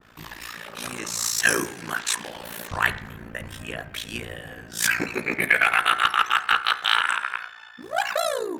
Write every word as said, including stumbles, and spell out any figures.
He is so much more frightening than he appears. Woohoo!